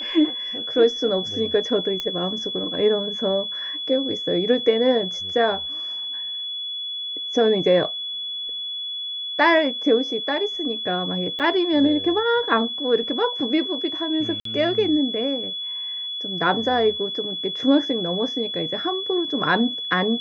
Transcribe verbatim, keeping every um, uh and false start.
그럴 수는 네. 없으니까 저도 이제 마음속으로 막 이러면서 깨우고 있어요. 이럴 때는 진짜 저는 이제 딸, 재호 씨 딸 있으니까 막 이게 딸이면 이렇게 네. 막 안고 이렇게 막 부비부빗 하면서 음, 깨우겠는데 좀 네. 남자이고 좀 이렇게 중학생 넘었으니까 이제 함부로 좀 안, 안